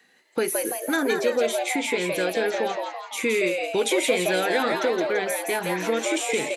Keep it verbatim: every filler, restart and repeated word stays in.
会死，那你就会去选择，就是说去不去选择让这五个人死掉，还是说去选